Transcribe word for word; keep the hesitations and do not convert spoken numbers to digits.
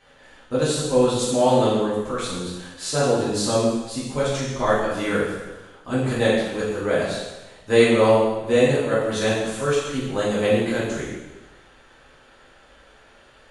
Let us suppose a small number of persons settled in some sequestered part of the earth, unconnected with the rest. They will then represent the first peopling of any country.